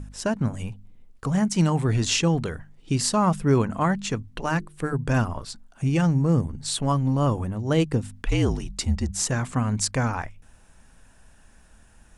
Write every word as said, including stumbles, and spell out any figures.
Suddenly, glancing over his shoulder, he saw through an arch of black fir boughs a young moon swung low in a lake of palely tinted saffron sky.